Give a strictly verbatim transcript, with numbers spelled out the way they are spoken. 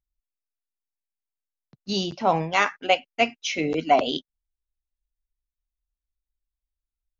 兒童壓力的處理